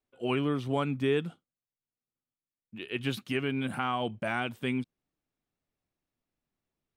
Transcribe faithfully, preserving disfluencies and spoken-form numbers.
Oilers one did. It just given how bad things